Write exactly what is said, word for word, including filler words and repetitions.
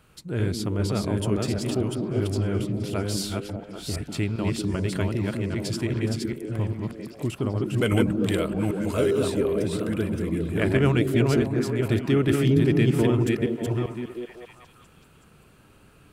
Øh, som er så autoritetstroende. Hun er jo sådan en slags ja, tjenende, som man ikke rigtig kan eksistere mere. Men hun bliver nu prædiker siger, og hun bytter ind i det. Ja, det vil hun ikke. Det, det er jo det fine ved den måde, hun